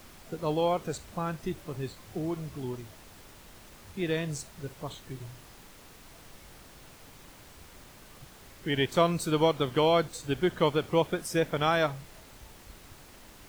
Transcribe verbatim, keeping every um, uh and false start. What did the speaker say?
that the Lord has planted for his own glory. Here ends the first reading. We return to the Word of God, to the book of the prophet Zephaniah.